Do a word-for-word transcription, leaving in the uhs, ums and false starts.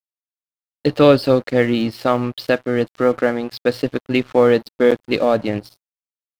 It also carries some separate programming specifically for its Berkeley audience.